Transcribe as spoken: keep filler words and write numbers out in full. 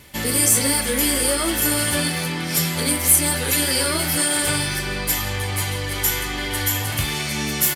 But is it ever really over? And if it's never really over,